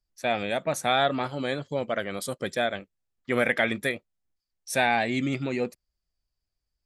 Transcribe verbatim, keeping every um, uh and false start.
O sea, me iba a pasar más o menos como para que no sospecharan. Yo me recalenté. O sea, ahí mismo yo